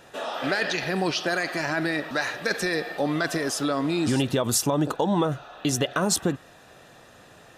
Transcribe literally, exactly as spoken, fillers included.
Unity of Islamic Ummah is the aspect